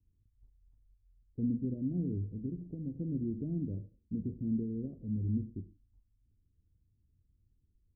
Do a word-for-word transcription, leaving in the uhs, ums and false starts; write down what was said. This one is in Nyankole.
Omugyera Nile ogurikukomoka omuri Uganda niguhenderera omuri Misiri.